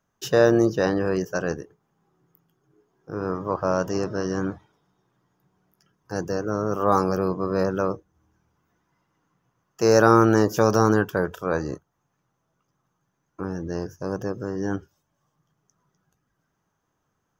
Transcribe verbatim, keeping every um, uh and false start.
ਸ਼ਾਇਦ ਨਹੀਂ ਚੇਂਜ ਹੋਈ ਸਰ ਇਹਦੀ ਵਿਖਾ ਦਈਏ ਵਜਨ ਇਹ ਦੇਖ ਲਓ ਰੰਗ ਰੂਪ ਵੇਖ ਲਓ तेरह ने चौदह ने ट्रैक्टर है जी मैं देख सकते भाईजान